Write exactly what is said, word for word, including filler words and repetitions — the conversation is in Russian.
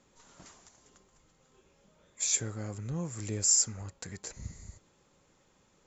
все равно в лес смотрит